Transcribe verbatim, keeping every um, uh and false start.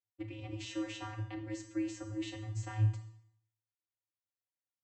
There be any sure shot and risk-free solution in sight.